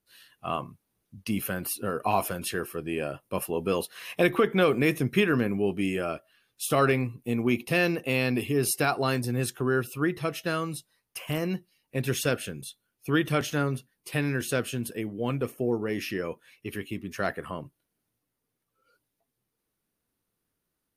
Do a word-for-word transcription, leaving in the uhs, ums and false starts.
um, defense or offense here for the uh, Buffalo Bills. And a quick note, Nathan Peterman will be uh, starting in week ten, and his stat lines in his career, three touchdowns, ten interceptions, three touchdowns, ten interceptions, a one to four ratio if you're keeping track at home.